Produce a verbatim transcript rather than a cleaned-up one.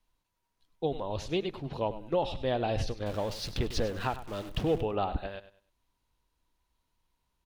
Um aus wenig Hubraum noch mehr Leistung herauszukitzeln, hat man Turbolader.